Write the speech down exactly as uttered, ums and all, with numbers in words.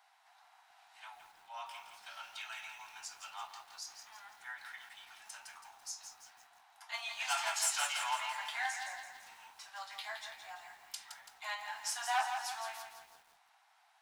You know, walking with the undulating movements of an octopus is mm. very creepy with the tentacles. And you use them to study all the your character, to build your character together. And uh, so that was really